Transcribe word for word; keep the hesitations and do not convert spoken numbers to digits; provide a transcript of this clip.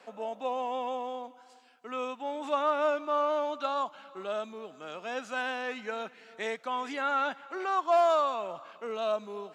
bonbon. Le bon vin m'endort, l'amour me réveille, et quand vient l'aurore, l'amour